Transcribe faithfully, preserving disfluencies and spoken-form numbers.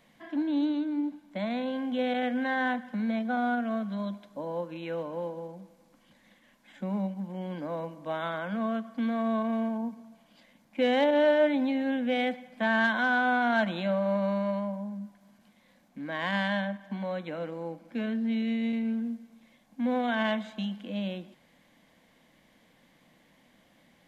Mint tengernek megaradott havja, sok bunak bánatnak környülvette árja, mert magyarok közül ma esik egy